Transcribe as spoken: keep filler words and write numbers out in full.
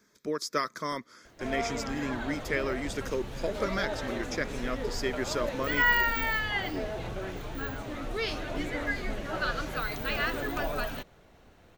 sports dot com, the nation's leading retailer. Use the code PULPMX when you're checking out to save yourself money. Wait, this is for your... Hold on, I'm sorry. I asked her one question.